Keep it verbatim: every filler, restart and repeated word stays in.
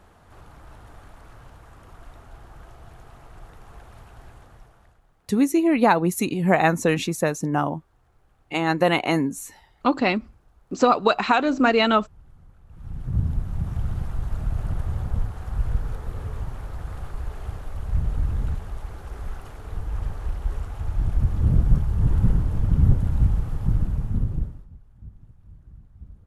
Do we see her? Yeah, we see her answer, and she says no. And then it ends. Okay. So what, how does Mariano...